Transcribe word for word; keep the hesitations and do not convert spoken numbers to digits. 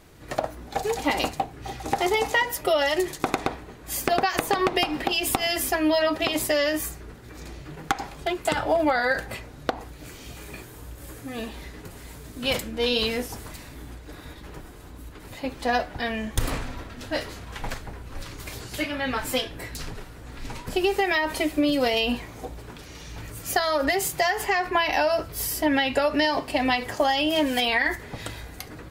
Okay, I think that's good. Still got some big pieces, some little pieces. I think that will work. Let me get these picked up and put, stick them in my sink to get them out of me way. So this does have my oats and my goat milk and my clay in there.